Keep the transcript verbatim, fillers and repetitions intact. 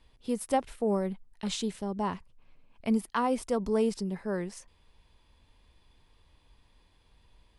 He had stepped forward as she fell back, and his eyes still blazed into hers.